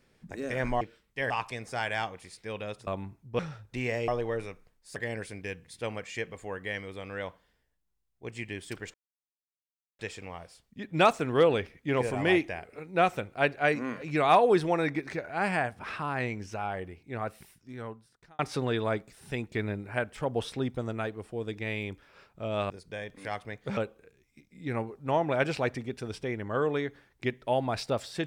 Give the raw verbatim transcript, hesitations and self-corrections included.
Like yeah. Dan Marley, Derek Doc Inside Out, which he still does. Um, but D A Marley wears a. Rick Anderson did so much shit before a game; it was unreal. What'd you do, superstition wise? Nothing really. You know, Good, for I me, like that. nothing. I, I, mm. you know, I always wanted to get. I have high anxiety. You know, I, you know, constantly like thinking and had trouble sleeping the night before the game. Uh, this day shocks me, but. You know, normally I just like to get to the stadium earlier, get all my stuff situated.